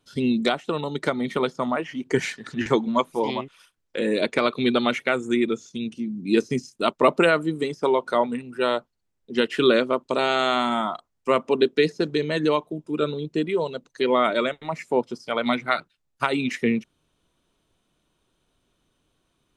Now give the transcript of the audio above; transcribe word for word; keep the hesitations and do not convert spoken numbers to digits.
assim, gastronomicamente elas são mais ricas, de alguma forma. Sim. É, aquela comida mais caseira, assim, que, e assim, a própria vivência local mesmo já, já te leva para para poder perceber melhor a cultura no interior, né? Porque lá ela é mais forte, assim, ela é mais ra- raiz, que a gente